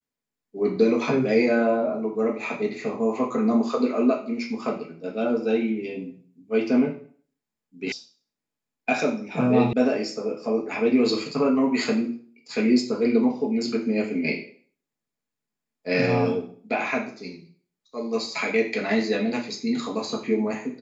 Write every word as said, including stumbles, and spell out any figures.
واداله حبايه، قال له جرب الحبايه دي، فهو فكر انها مخدر. قال لا دي مش مخدر، ده ده زي فيتامين. اخد الحبايه دي، اه. بدا يستغل خلاص. الحبايه دي وظيفتها بقى ان هو بيخليه تخليه يستغل مخه بنسبه مية في المية. اه. آه بقى حد تاني خلص حاجات كان عايز يعملها في سنين، خلصها في يوم واحد.